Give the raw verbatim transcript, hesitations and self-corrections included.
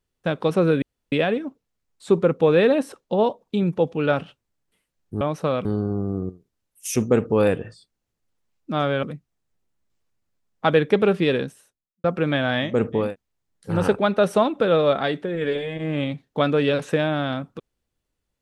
O sea, cosas de di- diario, superpoderes o impopular. Vamos a ver. Mm, superpoderes. A ver, a ver, ¿qué prefieres? La primera, ¿eh? Eh, Superpoderes. No sé Ajá. cuántas son, pero ahí te diré cuando ya sea.